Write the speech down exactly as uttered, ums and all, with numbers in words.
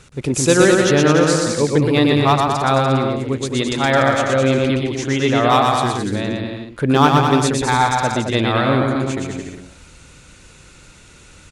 The considerate, generous, and open-handed hospitality with which the entire Australian people treated our officers and men could not have been surpassed had they been our own countrymen.